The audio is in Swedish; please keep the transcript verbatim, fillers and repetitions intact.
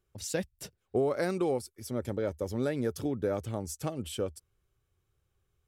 av sätt. Och en då som jag kan berätta som länge trodde att hans tandkött